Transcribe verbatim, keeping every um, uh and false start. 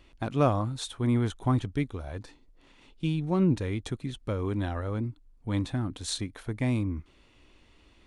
At last, when he was quite a big lad, he one day took his bow and arrow and went out to seek for game.